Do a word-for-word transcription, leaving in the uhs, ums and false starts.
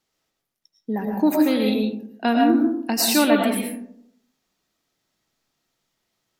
La confrérie Hum assure la défense.